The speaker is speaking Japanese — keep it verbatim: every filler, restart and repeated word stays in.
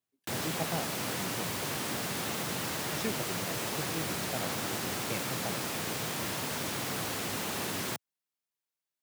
にパターン就活に対して少しずつ力を入れていって、